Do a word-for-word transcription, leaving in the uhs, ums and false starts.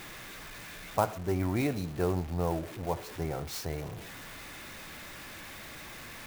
but they really don't know what they are saying.